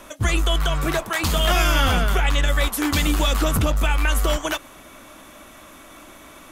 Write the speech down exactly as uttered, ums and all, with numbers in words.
Rain don't dump in the brain on. Uh. Riding in the rain, too many workers, club out, man, don't wanna.